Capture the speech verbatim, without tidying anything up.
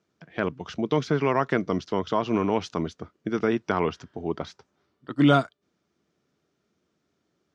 helpoksi. Mutta onko se silloin rakentamista vai onko se asunnon ostamista? Mitä te itse haluaisitte puhua tästä? No kyllä